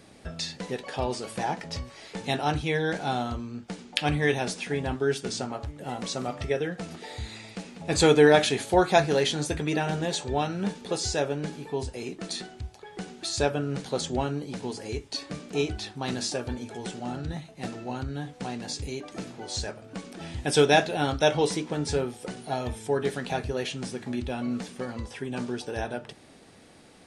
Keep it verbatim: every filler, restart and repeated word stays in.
it calls a fact, and on here, um, on here it has three numbers that sum up um, sum up together. And so there are actually four calculations that can be done on this. One plus seven equals eight. Seven plus one equals eight. Eight minus seven equals one, and one minus eight equals seven. And so that um, that whole sequence of, of four different calculations that can be done from three numbers that add up to